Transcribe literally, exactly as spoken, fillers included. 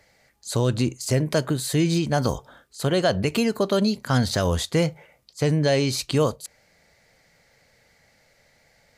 掃除、洗濯、炊事など、それができることに感謝をして、潜在意識を